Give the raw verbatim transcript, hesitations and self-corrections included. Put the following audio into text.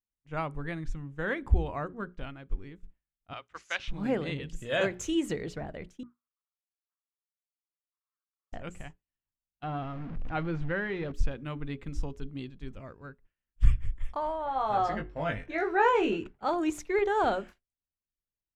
job. We're getting some very cool artwork done, I believe. Uh, professionally Spoilers. made. Yeah. Or teasers, rather. Te- yes. Okay. Um, I was very upset nobody consulted me to do the artwork. Oh, that's a good point. You're right. Oh, we screwed up.